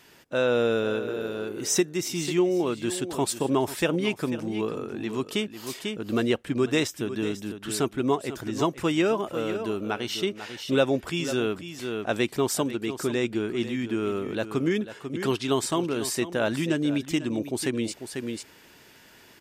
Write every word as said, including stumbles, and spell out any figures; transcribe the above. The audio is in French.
Euh, cette décision de se transformer en fermier, comme vous euh, l'évoquez, euh, de manière plus modeste, de, de tout simplement être des employeurs euh, de maraîchers, nous l'avons prise euh, avec l'ensemble de mes collègues élus de la commune. Et quand je dis l'ensemble, c'est à l'unanimité de mon conseil municipal.